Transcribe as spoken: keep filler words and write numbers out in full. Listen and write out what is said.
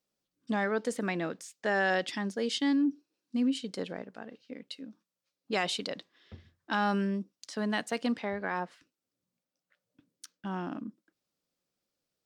No, I wrote this in my notes. The translation, maybe she did write about it here too. Yeah, she did. Um, so in that second paragraph, um,